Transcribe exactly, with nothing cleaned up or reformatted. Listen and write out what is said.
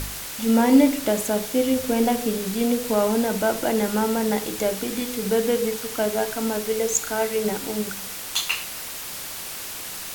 Jumanne tutasafiri kwenda kijijini kuwaona baba na mama na itabidi tubebe vitu kadhaa kama vile sukari na unga.